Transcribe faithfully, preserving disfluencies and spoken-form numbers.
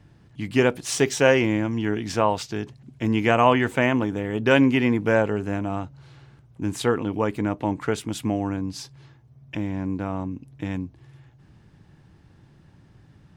You get up at six a.m., you're exhausted, and you got all your family there. It doesn't get any better than uh, than certainly waking up on Christmas mornings and um, and